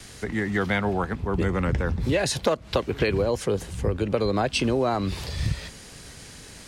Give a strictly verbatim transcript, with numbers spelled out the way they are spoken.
But your, your men were working, were yeah. moving out there. Yes, I thought thought we played well for for a good bit of the match. You know, um,